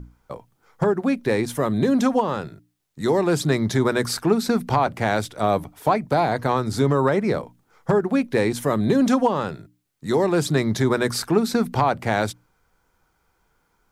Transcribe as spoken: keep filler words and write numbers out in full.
Heard weekdays from noon to one. You're listening to an exclusive podcast of Fight Back on Zoomer Radio. Heard weekdays from noon to one. You're listening to an exclusive podcast